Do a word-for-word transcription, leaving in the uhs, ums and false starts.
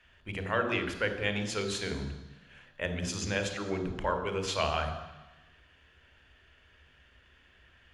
We can hardly expect any so soon, and Missus Nestor would depart with a sigh.